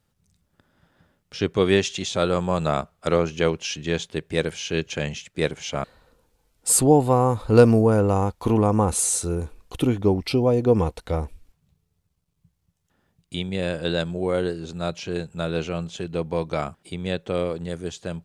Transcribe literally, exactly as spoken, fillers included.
Przypowieści Salomona, rozdział trzydziesty pierwszy, część pierwsza. Słowa Lemuela, króla Massy, których go uczyła jego matka. Imię Lemuel znaczy należący do Boga. Imię to nie występuje